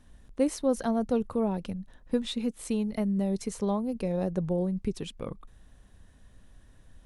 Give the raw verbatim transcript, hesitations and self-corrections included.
This was Anatol Kuragin, whom she had seen and noticed long ago at the ball in Petersburg.